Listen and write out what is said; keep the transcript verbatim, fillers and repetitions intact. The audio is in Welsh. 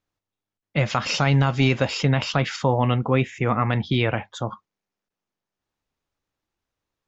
Efallai na fydd y llinellau ffôn yn gweithio am yn hir eto.